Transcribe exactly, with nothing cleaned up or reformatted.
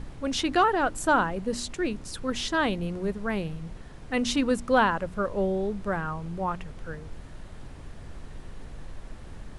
When she got outside, the streets were shining with rain, and she was glad of her old brown waterproof.